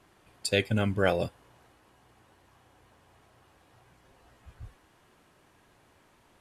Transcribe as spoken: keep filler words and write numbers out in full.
Take an umbrella.